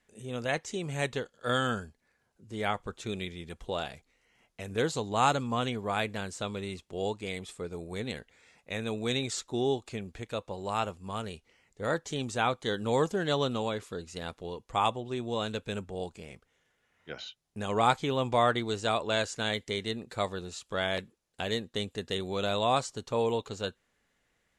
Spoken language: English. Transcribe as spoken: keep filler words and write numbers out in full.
you know, that team had to earn the opportunity to play. And there's a lot of money riding on some of these bowl games for the winner. And the winning school can pick up a lot of money. There are teams out there. Northern Illinois, for example, probably will end up in a bowl game. Yes. Now, Rocky Lombardi was out last night. They didn't cover the spread. I didn't think that they would. I lost the total because I